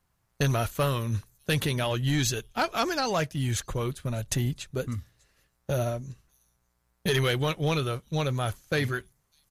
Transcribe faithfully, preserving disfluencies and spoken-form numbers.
in my phone thinking I'll use it. I, I mean, I like to use quotes when I teach, but um, anyway, one, one of the one of my favorite